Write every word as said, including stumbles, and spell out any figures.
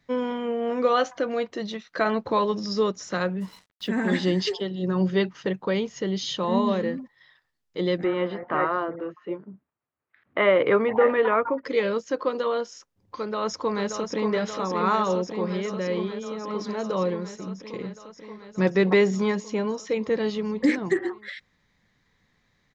Hum, não gosta muito de ficar no colo dos outros, sabe? Tipo, Ah, gente que ele não vê com frequência, ele chora, uhum. ele é bem Ai, agitado, tadinho. assim. É, eu me dou melhor com criança quando elas, quando elas começam a aprender a falar ou correr, daí elas me adoram, assim, porque... Mas bebezinha assim, eu não sei interagir muito, não.